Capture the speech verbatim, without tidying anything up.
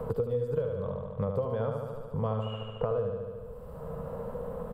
To nie jest drewno, natomiast masz talent.